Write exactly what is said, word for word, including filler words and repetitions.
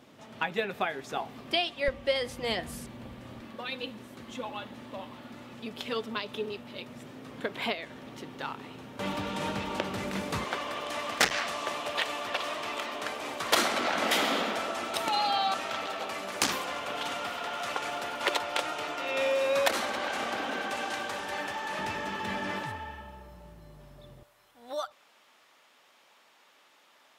Identify yourself. State your business. My name's John Bond. You killed my guinea pigs. Prepare to die. What?